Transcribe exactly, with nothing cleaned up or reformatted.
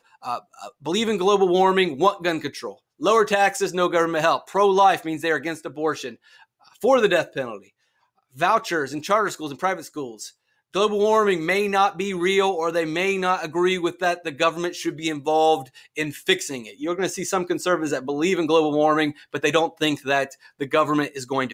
uh, uh, believe in global warming, want gun control. Lower taxes, no government help. Pro-life means they are against abortion, for the death penalty. Vouchers in charter schools and private schools. Global warming may not be real, or they may not agree with that. The government should be involved in fixing it. You're going to see some conservatives that believe in global warming, but they don't think that the government is going to